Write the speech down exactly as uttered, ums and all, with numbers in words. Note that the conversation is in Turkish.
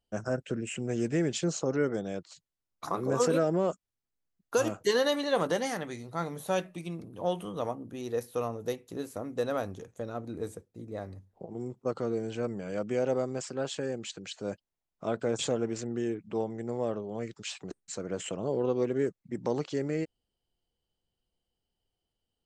Ya her türlüsünde yediğim için sarıyor beni et. Kanka öyle Mesela ama ha, garip denenebilir ama dene yani bir gün. Kanka müsait bir gün olduğun zaman bir restoranda denk gelirsen dene bence. Fena bir lezzet değil yani. onu mutlaka deneyeceğim ya. Ya bir ara ben mesela şey yemiştim işte. Arkadaşlarla bizim bir doğum günü vardı. Ona gitmiştik mesela bir restorana. Orada böyle bir, bir balık yemeği